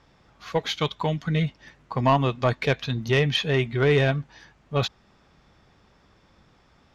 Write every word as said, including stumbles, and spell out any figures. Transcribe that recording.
Foxtrot Company, commanded by Captain James A. Graham, was